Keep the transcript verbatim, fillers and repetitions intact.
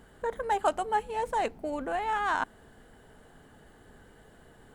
แล้วทำไมเขาต้องมาเหี้ยใส่กูด้วยอ่ะ